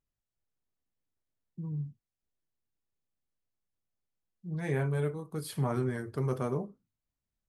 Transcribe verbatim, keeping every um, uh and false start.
हम्म, नहीं यार, मेरे को कुछ मालूम नहीं है, तुम बता दो।